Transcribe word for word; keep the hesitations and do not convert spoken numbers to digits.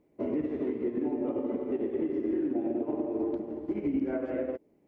Invece che il mondo delle piste del mondo, di vivere